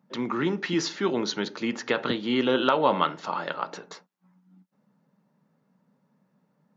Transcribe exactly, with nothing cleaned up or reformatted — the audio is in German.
dem Greenpeace-Führungsmitglied Gabriele Lauermann verheiratet.